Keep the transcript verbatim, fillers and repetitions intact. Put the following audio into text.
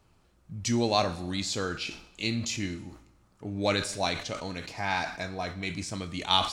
do a lot of research into what it's like to own a cat and like maybe some of the obstacles